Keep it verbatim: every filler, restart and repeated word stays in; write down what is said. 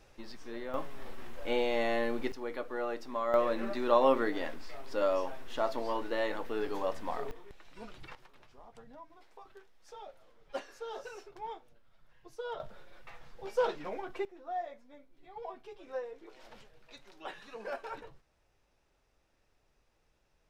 music video, and we get to wake up early tomorrow and do it all over again. So shots went well today, and hopefully they go well tomorrow. You want to drop right now, motherfucker? What's up? What's up? Come on. What's up? What's up? You don't want to kick your legs, man. You don't want to kick your legs. Get your legs. You don't want to.